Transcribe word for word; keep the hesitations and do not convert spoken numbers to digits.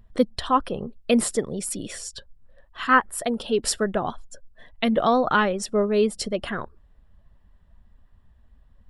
The talking instantly ceased. Hats and capes were doffed, and all eyes were raised to the Count.